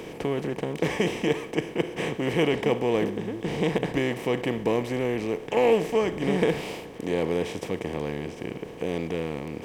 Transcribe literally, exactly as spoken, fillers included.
two or three times. Yeah, dude. We've hit a couple like big fucking bumps, you know. You're just like, oh fuck, you know. Yeah, but that shit's fucking hilarious, dude. And um,